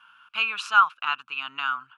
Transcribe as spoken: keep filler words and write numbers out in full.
Pay yourself, added the unknown.